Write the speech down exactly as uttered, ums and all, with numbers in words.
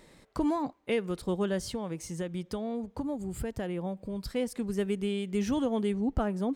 Comment est votre relation avec ces habitants ? Comment vous faites à les rencontrer ? Est-ce que vous avez des, des jours de rendez-vous, par exemple ?